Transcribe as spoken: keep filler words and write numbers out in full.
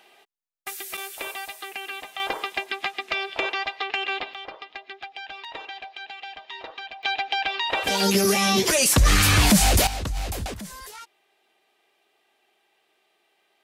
Bass.